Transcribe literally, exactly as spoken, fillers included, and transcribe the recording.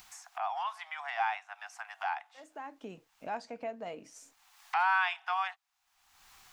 onze mil reais a mensalidade. Esse daqui, eu acho que aqui é dez. Ah, então